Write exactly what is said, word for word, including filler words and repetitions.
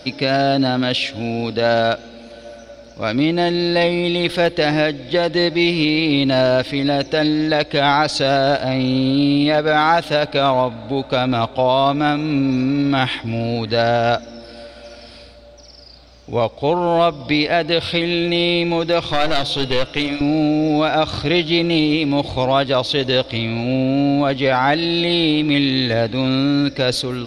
كان مشهودا ومن الليل فتهجد به نافلة لك عسى أن يبعثك ربك مقاما محمودا وقل رب أدخلني مدخل صدق وأخرجني مخرج صدق واجعل لي من لدنك سلطانا